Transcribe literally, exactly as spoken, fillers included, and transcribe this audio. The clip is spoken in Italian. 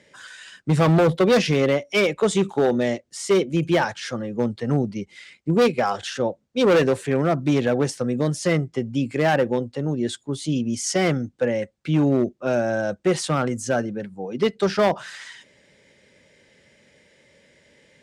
Mi fa molto piacere e così come se vi piacciono i contenuti di Way Calcio, mi volete offrire una birra, questo mi consente di creare contenuti esclusivi sempre più, ehm, personalizzati per voi. Detto ciò